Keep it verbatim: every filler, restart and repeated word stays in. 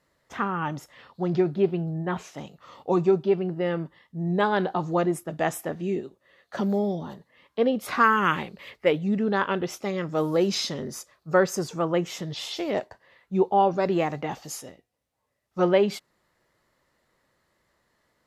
times when you're giving nothing or you're giving them none of what is the best of you. Come on. Anytime that you do not understand relations versus relationship, you're already at a deficit. Relation